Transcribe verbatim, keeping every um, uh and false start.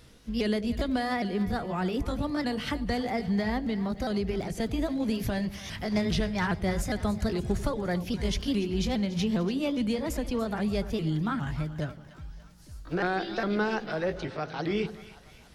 الذي تم الإمضاء عليه تضمن الحد الأدنى من مطالب الأساتذة، مضيفا أن الجامعة ستنطلق فورا في تشكيل لجان جهوية لدراسة وضعية المعاهد. ما تم الاتفاق عليه